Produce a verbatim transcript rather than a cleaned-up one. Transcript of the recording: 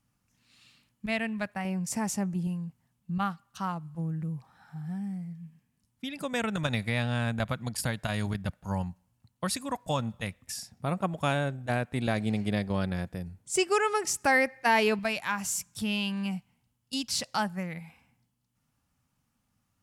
Meron ba tayong sasabihing makabuluhan? Feeling ko meron naman eh. Kaya nga dapat mag-start tayo with the prompt. Or siguro context. Parang kamukha dati lagi ng ginagawa natin. Siguro mag-start tayo by asking each other.